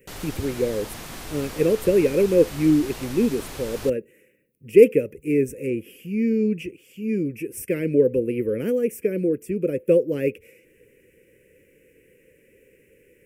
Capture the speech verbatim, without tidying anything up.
T three guards. Uh, and I'll tell you, I don't know if you if you knew this, Paul, but Jacob is a huge, huge Skyy Moore believer. And I like Skyy Moore too, but I felt like